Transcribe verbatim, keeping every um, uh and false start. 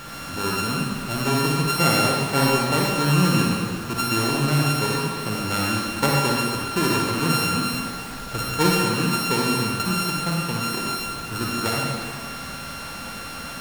Bergman, and also subscribe to follow the right and millions to feel natural and man's preference of fear and listening, has openly spoken in peaceful conferences with exact